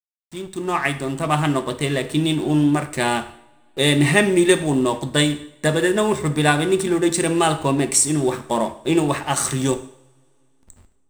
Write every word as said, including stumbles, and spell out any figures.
diintu noocay doontaba ha noqotay laakiin in uun markaa een hamile buu noqday dabadeedna wuxuu bilaabay ninkii loo dhan jiray Malcolm X inuu wax qoro inuu wax akhriyo